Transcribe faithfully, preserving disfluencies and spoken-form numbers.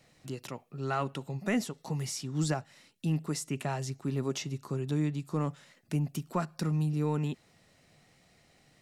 dietro l'autocompenso, come si usa in questi casi. Qui le voci di corridoio dicono ventiquattro milioni.